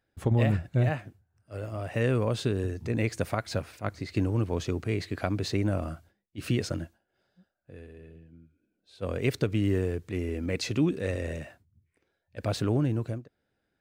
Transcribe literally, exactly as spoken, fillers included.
formodentlig. Ja, ja. ja. Og, og havde jo også den ekstra faktor faktisk i nogle af vores europæiske kampe senere i firserne. Øh, så efter vi øh, blev matchet ud af, af Barcelona i Nou Camp,